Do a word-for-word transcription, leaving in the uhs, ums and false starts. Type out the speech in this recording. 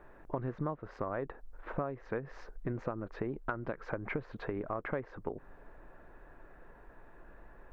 On his mother's side, phthisis, insanity, and eccentricity are traceable.